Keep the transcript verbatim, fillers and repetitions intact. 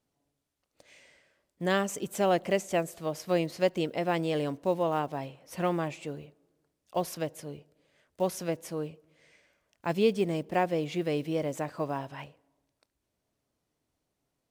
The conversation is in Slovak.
Nás i celé kresťanstvo svojim svätým evanjeliom povolávaj, zhromažďuj, osvecuj, posvecuj a v jedinej pravej živej viere zachovávaj.